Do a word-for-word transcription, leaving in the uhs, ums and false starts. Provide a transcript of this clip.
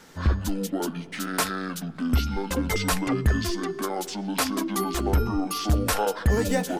Nobody can handle this. London to Lagos and down to Los Angeles. My girl's so hot. Oh yeah,